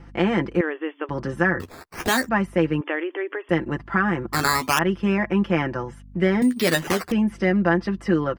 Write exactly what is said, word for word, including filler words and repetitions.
and irresistible dessert. Start by saving thirty-three percent with Prime on all body care and candles. Then get a fifteen-stem bunch of tulips